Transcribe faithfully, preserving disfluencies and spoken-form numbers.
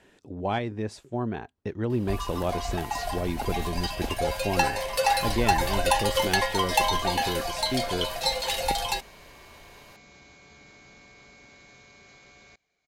Why this format? It really makes a lot of sense why you put it in this particular format. Again, as a Toastmaster, as a presenter, as a speaker,